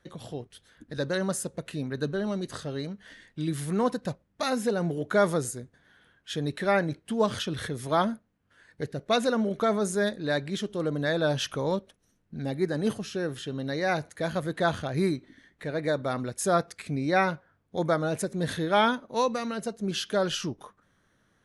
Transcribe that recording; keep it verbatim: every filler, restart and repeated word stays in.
לקוחות, לדבר עם הספקים, לדבר עם המתחרים, לבנות את הפאזל המורכב הזה, שנקרא ניתוח של חברה, את הפאזל המורכב הזה להגיש אותו למנהל ההשקעות, להגיד אני חושב שמניית ככה וככה היא כרגע בהמלצת קנייה, או בהמלצת מחירה, או בהמלצת משקל שוק.